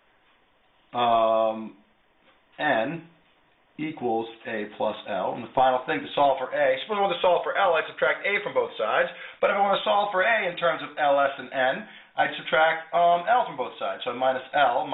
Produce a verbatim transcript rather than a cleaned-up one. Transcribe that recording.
um, n equals a plus L. And the final thing to solve for a, suppose I want to solve for L, I'd subtract a from both sides. But if I want to solve for a in terms of Ls and n, I'd subtract um, L from both sides. So minus L